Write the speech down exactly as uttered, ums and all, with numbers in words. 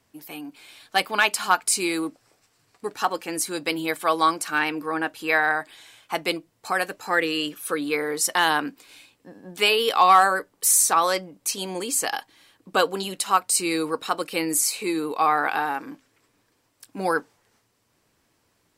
thing. Like when I talk to Republicans who have been here for a long time, grown up here, have been part of the party for years, um, they are solid Team Lisa. But when you talk to Republicans who are um, more